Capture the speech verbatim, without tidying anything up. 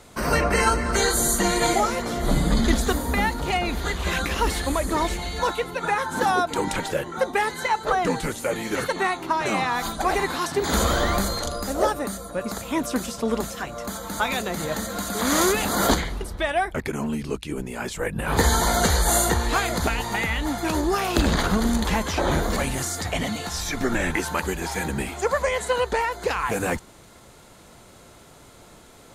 We built this city. What? It's the Batcave. Oh my gosh, oh my gosh. Look, it's the Bat Sub. Don't touch that. The Bat Zeppelin. Don't touch that either. It's the Bat Kayak. No. Do I get a costume? I love it, but his pants are just a little tight. I got an idea. It's better. I can only look you in the eyes right now. Hi, Batman. No way. Come catch your greatest enemy. Superman is my greatest enemy. Superman's not a bad guy. Then I